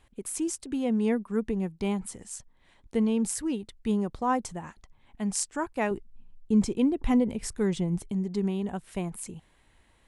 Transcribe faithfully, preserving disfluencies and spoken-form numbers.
it ceased to be a mere grouping of dances, the name suite being applied to that, and struck out into independent excursions in the domain of fancy.